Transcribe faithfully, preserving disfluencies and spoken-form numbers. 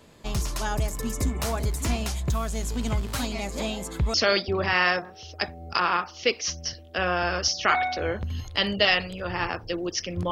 Wild ass beast too hard to tame. Tarzan swinging on you plain ass James. So you have a, a fixed uh, structure, and then you have the wood skin